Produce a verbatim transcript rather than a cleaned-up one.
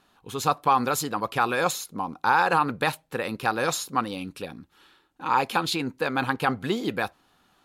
Och så satt på andra sidan var Kalle Östman. Är han bättre än Kalle Östman egentligen? Nej, kanske inte, men han kan bli bättre.